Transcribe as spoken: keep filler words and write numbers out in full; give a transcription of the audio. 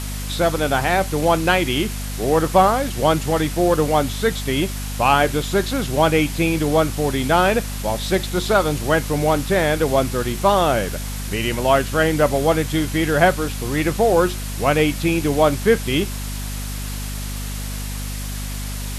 seven and a half to one ninety. Four to fives, one twenty-four to one sixty. Five to sixes, one eighteen to one forty-nine, while six to sevens went from one ten to one thirty-five. Medium and large frame double one and two feeder heifers, three to fours, one eighteen to one fifty.